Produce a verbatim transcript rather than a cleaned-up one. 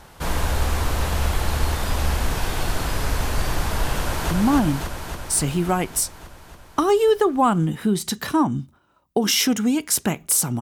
Mine. So he writes, "Are you the one who's to come, or should we expect someone